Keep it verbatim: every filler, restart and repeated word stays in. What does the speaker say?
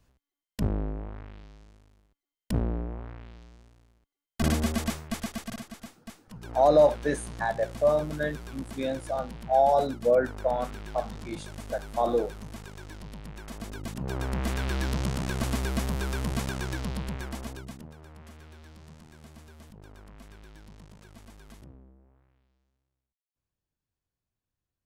All of this had a permanent influence on all Worldcon publications that followed.